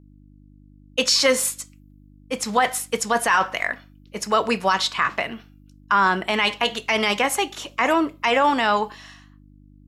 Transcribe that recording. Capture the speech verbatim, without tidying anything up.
it's just, it's what's, it's what's out there. It's what we've watched happen. Um, and I, I, and I guess I, I don't, I don't know.